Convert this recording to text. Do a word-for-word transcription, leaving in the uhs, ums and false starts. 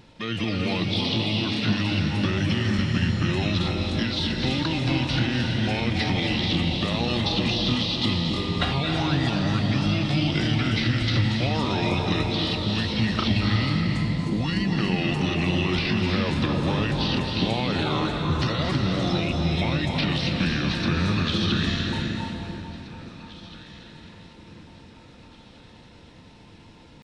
Megawatts solar field begging to be built. Its photovoltaic modules and balancer system powering the renewable energy tomorrow that's squeaky clean. We know that unless you have the right supplier, that world might just be a fantasy.